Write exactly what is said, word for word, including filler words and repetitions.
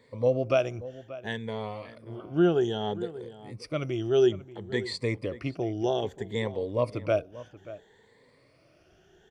Mobile betting, mobile betting. and uh, really, uh, really uh, it's going to be really a big state there. People love to gamble, love to bet.